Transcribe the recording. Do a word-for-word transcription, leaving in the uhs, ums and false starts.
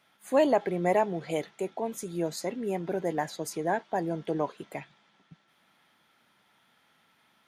Fue la primera mujer que consiguió ser miembro de la Sociedad Paleontológica.